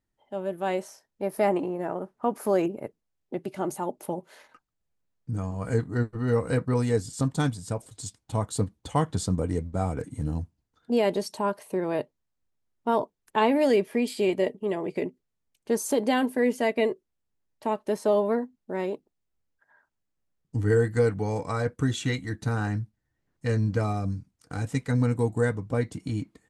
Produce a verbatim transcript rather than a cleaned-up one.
of advice, if any, you know, hopefully it, it becomes helpful. No, it, it it really is. Sometimes it's helpful to talk some talk to somebody about it, you know. Yeah, just talk through it. Well, I really appreciate that, you know, we could just sit down for a second, talk this over, right? Very good. Well, I appreciate your time, and um, I think I'm going to go grab a bite to eat.